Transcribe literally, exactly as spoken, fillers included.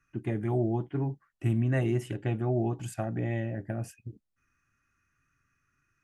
tu quer ver o outro, termina esse, já quer ver o outro, sabe? É aquela.